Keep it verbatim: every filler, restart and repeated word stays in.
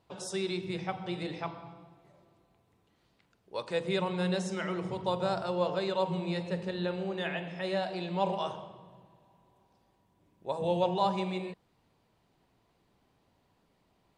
التقصير في حق ذي الحق. وكثيرا ما نسمع الخطباء وغيرهم يتكلمون عن حياء المرأة، وهو والله من